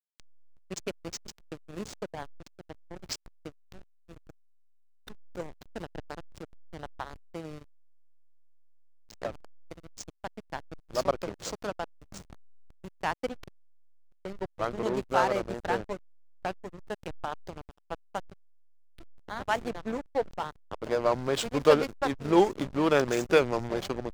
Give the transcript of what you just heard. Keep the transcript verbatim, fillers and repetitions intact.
La marchetta. Sotto la parte tengo Franco di fare di Franco Rutta che ha fatto una ah, cavagli blu con panno perché avevamo messo tutto il, il blu il blu realmente avevamo messo come